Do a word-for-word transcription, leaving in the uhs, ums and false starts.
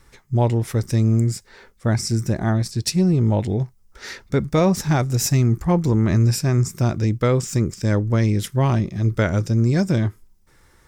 model for things versus the Aristotelian model, but both have the same problem in the sense that they both think their way is right and better than the other.